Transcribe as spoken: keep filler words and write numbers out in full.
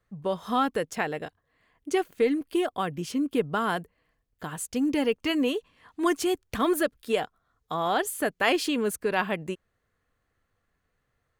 بہت اچھا لگا جب فلم کے آڈیشن کے بعد کاسٹنگ ڈائریکٹر نے مجھے تھمبس اپ کیا اور ستائشی مسکراہٹ دی۔